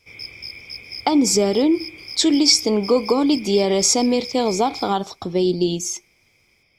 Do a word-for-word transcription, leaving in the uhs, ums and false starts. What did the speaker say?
Anzaren d tullist n Gogol i d-yerra Samir Tiɣzert ɣer teqbaylit.